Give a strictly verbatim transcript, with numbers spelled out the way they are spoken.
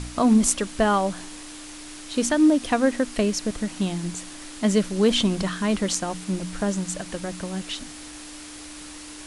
Oh, Mister Bell!" She suddenly covered her face with her hands, as if wishing to hide herself from the presence of the recollection.